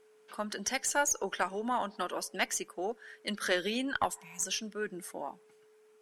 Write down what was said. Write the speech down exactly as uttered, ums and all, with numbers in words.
Kommt in Texas, Oklahoma und Nordost-Mexiko in Prairien auf basischen Böden vor.